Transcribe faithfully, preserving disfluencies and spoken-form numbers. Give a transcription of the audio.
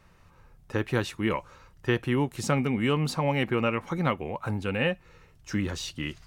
대피하시고요. 대피 후 기상 등 위험 상황의 변화를 확인하고 안전에 주의하시기